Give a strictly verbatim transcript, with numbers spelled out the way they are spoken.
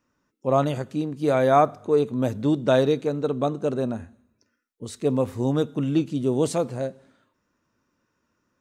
قرآن حکیم کی آیات کو ایک محدود دائرے کے اندر بند کر دینا ہے، اس کے مفہوم کلی کی جو وسعت ہے